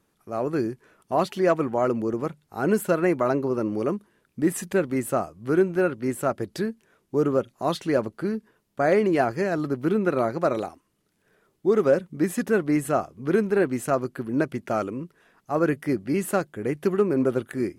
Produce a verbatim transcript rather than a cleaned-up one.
அதாவது ஆஸ்திரேலியாவில் வாழும் ஒருவர் அனுசரணை வழங்குவதன் மூலம் விசிட்டர் விசா, விருந்தினர் விசா பெற்று ஒருவர் ஆஸ்திரேலியாவுக்கு பயணியாக அல்லது விருந்தினராக வரலாம். ஒருவர் விசிட்டர் விசா, விருந்தினர் விசாவுக்கு விண்ணப்பித்தாலும் அவருக்கு விசா கிடைத்துவிடும் என்பதற்கு